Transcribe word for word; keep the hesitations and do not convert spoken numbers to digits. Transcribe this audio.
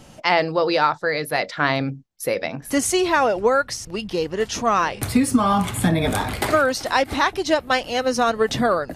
And what we offer is that time savings. To see how it works, we gave it a try. Too small, sending it back. First, I package up my Amazon return.